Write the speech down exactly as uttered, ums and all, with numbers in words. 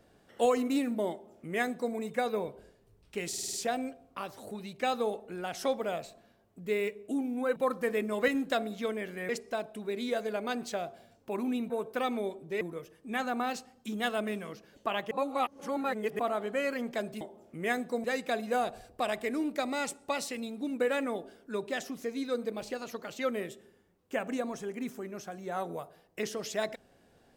Hoy mismo me han comunicado que se han adjudicado las obras de un nuevo porte de noventa millones de esta tubería de La Mancha por un tramo de euros, nada más y nada menos, para que ponga para beber en cantina. Me han comunicado y calidad, para que nunca más pase ningún verano lo que ha sucedido en demasiadas ocasiones, que abríamos el grifo y no salía agua. Eso se ha